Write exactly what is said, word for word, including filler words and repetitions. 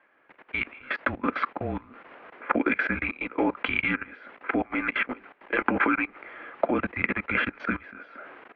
It is to a school for excelling in all key areas for management and providing quality education services.